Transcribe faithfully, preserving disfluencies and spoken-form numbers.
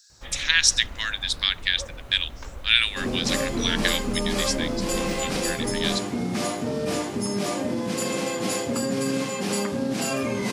fantastic part of this podcast in the middle. I don't know where it was. I kind of black out when we do these things. I don't know where anything is.